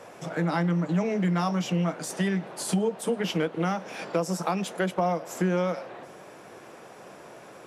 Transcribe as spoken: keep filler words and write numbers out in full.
in einem jungen, dynamischen Stil zu, zugeschnitten, dass es ansprechbar für